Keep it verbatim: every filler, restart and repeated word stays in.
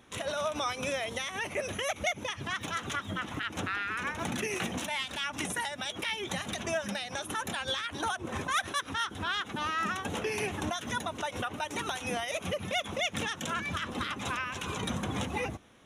Hello mọi người nhá. Nè nào đi xe máy cây nhá. Cái đường này nó rất là lan luôn. Nó cứ bập bềnh bập bềnh đấy mọi người.